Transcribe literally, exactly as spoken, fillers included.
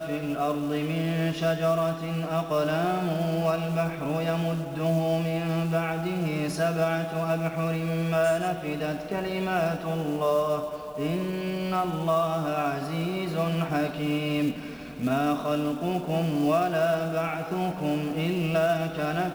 في الأرض من شجرة أقلام والبحر يمده من بعده سبعة أبحر ما نفدت كلمات الله إن الله عزيز حكيم ما خلقكم ولا بعثكم إلا كنفس